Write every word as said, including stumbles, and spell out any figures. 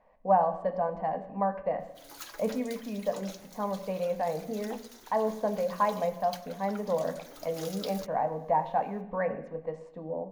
Well, said Dantes, mark this. If you refuse at least to tell Mercedes I am here, I will someday hide myself behind the door, and when you enter I will dash out your brains with this stool.